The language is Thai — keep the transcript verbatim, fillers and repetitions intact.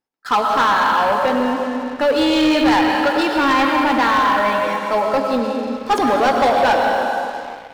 ขาวๆเป็นเก้าอี้แบบเก้าอี้ไม้ธรรมดาอะไรเงี้ยโต๊ะก็กินถ้าสมมติว่าโต๊ะแบบ